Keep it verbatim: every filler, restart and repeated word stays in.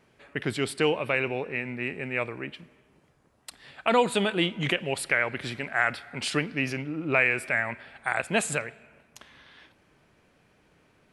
because you're still available in the, in the other region. And ultimately, you get more scale because you can add and shrink these in layers down as necessary.